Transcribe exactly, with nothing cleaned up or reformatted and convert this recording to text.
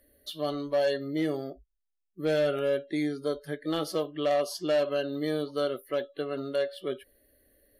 one by mu, where T is the thickness of glass slab and mu is the refractive index, which